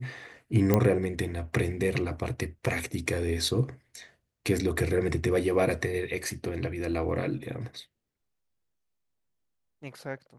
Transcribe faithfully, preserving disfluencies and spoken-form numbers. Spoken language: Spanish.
y no realmente en aprender la parte práctica de eso, que es lo que realmente te va a llevar a tener éxito en la vida laboral, digamos. Exacto.